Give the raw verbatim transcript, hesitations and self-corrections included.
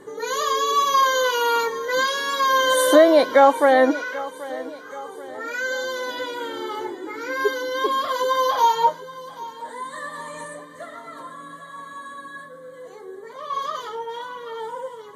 Sing it, girlfriend. Sing it, girlfriend.